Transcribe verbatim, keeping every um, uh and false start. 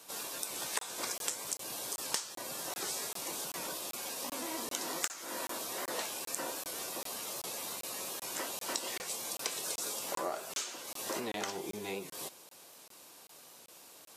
Right, now you need